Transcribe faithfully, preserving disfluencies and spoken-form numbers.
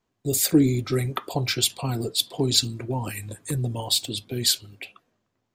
The three drink Pontius Pilate's poisoned wine in the master's basement.